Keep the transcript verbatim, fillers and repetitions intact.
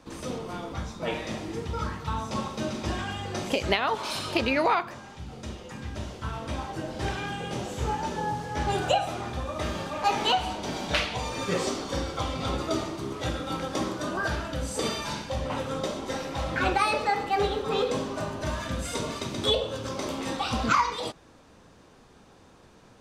Like. Okay, now? Okay, do your walk. Like this? Like this? This. I thought it was gonna get me.